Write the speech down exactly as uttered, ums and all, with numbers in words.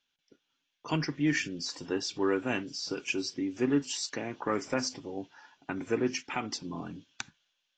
Contributions to this were events such as the Village Scarecrow Festival and Village Pantomime.